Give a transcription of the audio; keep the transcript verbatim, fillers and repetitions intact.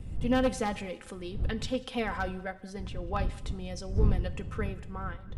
Do not exaggerate, Philippe, and take care how you represent your wife to me as a woman of depraved mind.